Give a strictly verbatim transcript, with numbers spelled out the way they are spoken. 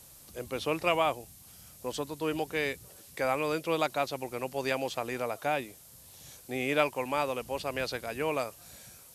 empezó el trabajo, nosotros tuvimos que quedarnos dentro de la casa porque no podíamos salir a la calle, ni ir al colmado. La esposa mía se cayó, la,